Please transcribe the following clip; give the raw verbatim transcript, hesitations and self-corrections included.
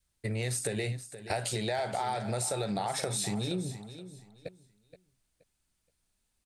انيستا ليه؟ هات لي لاعب قعد مثلا عشر سنين.